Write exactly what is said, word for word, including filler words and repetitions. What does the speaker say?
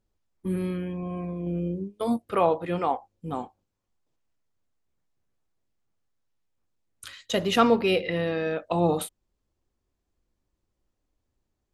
Mm, non proprio, no, no. Cioè, diciamo che eh, ho